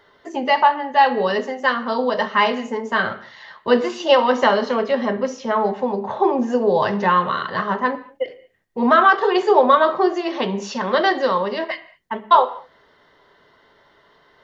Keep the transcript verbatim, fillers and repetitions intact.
事情在发生在我的身上和我的孩子身上。我之前我小的时候就很不喜欢我父母控制我，你知道吗？然后他们，我妈妈，特别是我妈妈控制欲很强的那种，我就很很暴